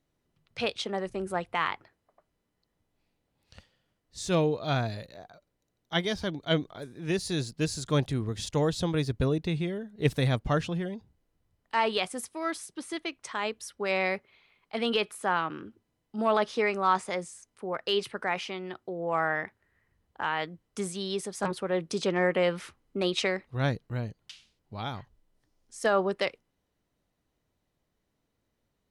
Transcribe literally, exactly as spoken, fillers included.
pitch and other things like that. So, uh, I guess I'm. I'm. This is this is going to restore somebody's ability to hear if they have partial hearing. Uh, yes, it's for specific types where I think it's um more like hearing loss as for age progression or uh, disease of some sort of degenerative nature. Right. Right. Wow. So with the